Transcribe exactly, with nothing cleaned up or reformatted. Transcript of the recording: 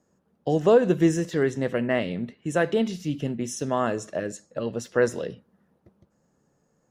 Although the visitor is never named, his identity can be surmised as Elvis Presley.